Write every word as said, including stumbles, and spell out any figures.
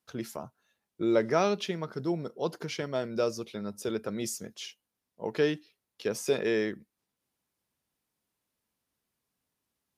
חליפה. לגארד שעם הכדור מאוד קשה מהעמדה הזאת לנצל את המיסמץ', אוקיי? כי עשה... אה...